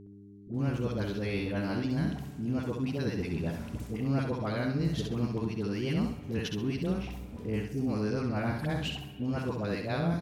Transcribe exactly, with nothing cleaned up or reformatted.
unas gotas de granadina y una copita de tequila. En una copa grande se pone un poquito de hielo, tres cubitos, el zumo de dos naranjas, una copa de cava